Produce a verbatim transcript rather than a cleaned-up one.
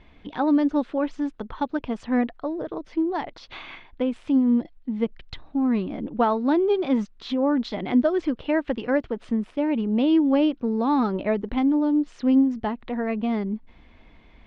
The elemental forces the public has heard a little too much. They seem Victorian, while London is Georgian, and those who care for the earth with sincerity may wait long ere the pendulum swings back to her again.